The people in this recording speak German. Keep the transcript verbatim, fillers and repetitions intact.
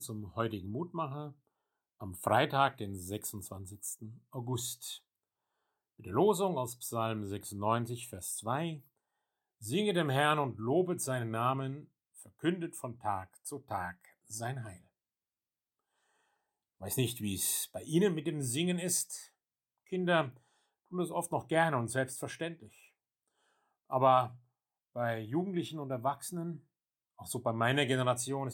Zum heutigen Mutmacher am Freitag, den sechsundzwanzigsten August. Mit der Losung aus Psalm sechsundneunzig, Vers zwei. Singe dem Herrn und lobet seinen Namen, verkündet von Tag zu Tag sein Heil. Ich weiß nicht, wie es bei Ihnen mit dem Singen ist. Kinder tun das oft noch gerne und selbstverständlich. Aber bei Jugendlichen und Erwachsenen, auch so bei meiner Generation,